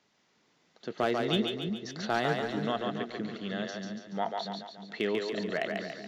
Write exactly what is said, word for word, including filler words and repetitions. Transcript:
Surprisingly, his clients do not have vacuum cleaners, mops, pails and rags.